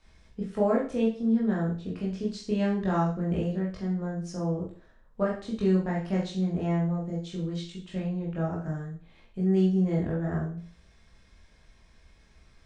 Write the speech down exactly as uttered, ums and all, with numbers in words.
Before taking him out, you can teach the young dog when eight or ten months old what to do by catching an animal that you wish to train your dog on and leading it around.